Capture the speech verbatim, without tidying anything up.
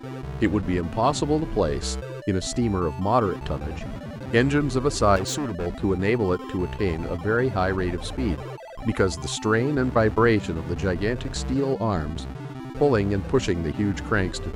It would be impossible to place, in a steamer of moderate tonnage, engines of a size suitable to enable it to attain a very high rate of speed, because the strain and vibration of the gigantic steel arms, pulling and pushing the huge cranks to